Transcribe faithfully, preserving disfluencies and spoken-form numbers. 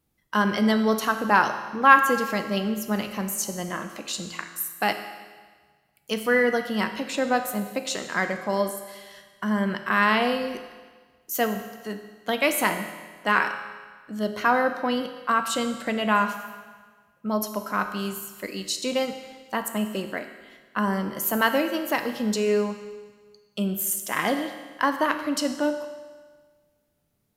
Um, and then we'll talk about lots of different things when it comes to the nonfiction text. But if we're looking at picture books and fiction articles, um, I, so the, like I said, that the PowerPoint option printed off multiple copies for each student, that's my favorite. Um, some other things that we can do instead of that printed book